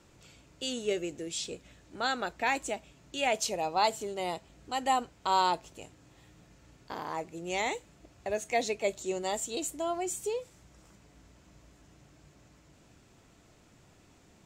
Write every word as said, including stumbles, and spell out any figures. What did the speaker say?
И ее ведущие мама Катя и очаровательная мадам Агния. Агния, расскажи, какие у нас есть новости?